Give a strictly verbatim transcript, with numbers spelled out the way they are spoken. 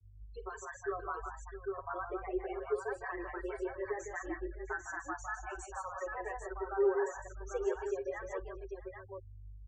Pasar global, pasar global D K I yang khususkan variasi berdasarkan pasar-pasar ekspor mereka dan serba luas sehingga menjadi